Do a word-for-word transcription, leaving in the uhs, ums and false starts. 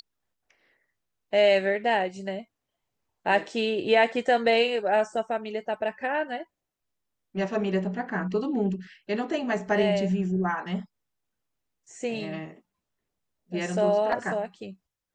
É verdade, né? Aqui, e aqui também a sua família tá pra cá, né? Minha família tá pra cá, todo mundo. Eu não tenho mais parente É, vivo lá, né? sim, É, é vieram todos pra só, cá. só aqui.